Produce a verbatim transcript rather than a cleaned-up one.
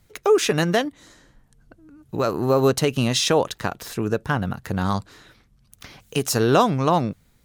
ocean, and then... Well, well, we're taking a shortcut through the Panama Canal. It's a long, long